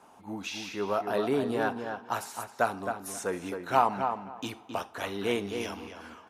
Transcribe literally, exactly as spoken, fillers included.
Гущего оленя останутся векам и поколениям.